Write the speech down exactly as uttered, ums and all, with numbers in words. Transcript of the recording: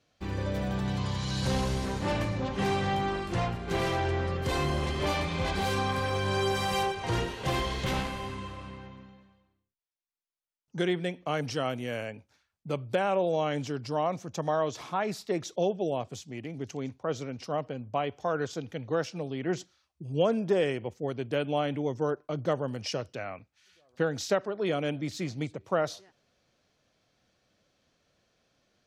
Good evening, I'm John Yang. The battle lines are drawn for tomorrow's high-stakes Oval Office meeting between President Trump and bipartisan congressional leaders one day before the deadline to avert a government shutdown. Appearing separately on N B C's Meet the Press,